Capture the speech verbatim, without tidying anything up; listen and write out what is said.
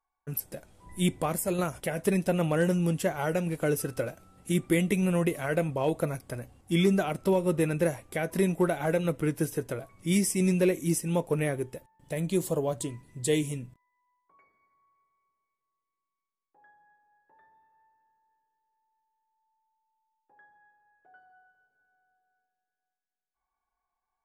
ಅನ್ಸುತ್ತೆ. ಈ ಪಾರ್ಸಲ್ ನ ಕ್ಯಾಥರಿನ್ ತನ್ನ ಮರಣದ ಮುಂಚೆ ಆಡಮ್ಗೆ ಕಳಿಸಿರ್ತಾಳೆ. ಈ ಪೇಂಟಿಂಗ್ ನ ನೋಡಿ ಆಡಮ್ ಭಾವುಕನಾಗ್ತಾನೆ. ಇಲ್ಲಿಂದ ಅರ್ಥವಾಗೋದೇನೆಂದ್ರೆ ಕ್ಯಾಥರಿನ್ ಕೂಡ ಆಡಮ್ ನ ಪ್ರೀತಿಸ್ತಿರ್ತಾಳೆ. ಈ ಸೀನಿಂದಲೇ ಈ ಸಿನಿಮಾ ಕೊನೆ ಆಗುತ್ತೆ. Thank you for watching. Jai Hind.